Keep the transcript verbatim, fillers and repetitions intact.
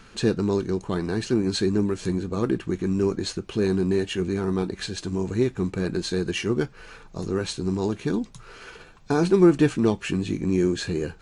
take the molecule quite nicely. We can see a number of things about it. We can notice the planar nature of the aromatic system over here compared to, say, the sugar or the rest of the molecule. Uh, there's a number of different options you can use here.